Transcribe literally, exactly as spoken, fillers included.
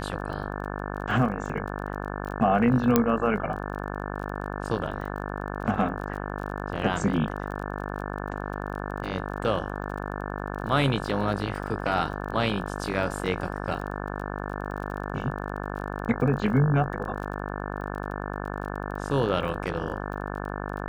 しようかな。頼みにする。まあアレンジの裏技あるから。そうだね。じゃあラーメン。えー、っと毎日同じ服か毎日違う性格か。え？これ自分がってこと？そうだろうけど、